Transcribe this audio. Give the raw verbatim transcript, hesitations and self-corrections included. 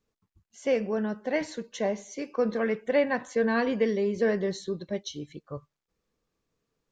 Seguono tre successi contro le tre nazionali delle isole del Sud Pacifico.